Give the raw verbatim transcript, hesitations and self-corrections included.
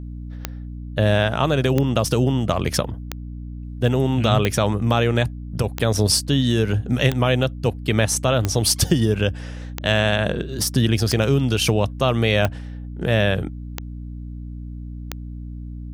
Eh, han är det ondaste onda liksom. Den onda mm. liksom marionettdockan som styr, marionettdockemästaren som styr eh, styr liksom sina undersåtar med eh,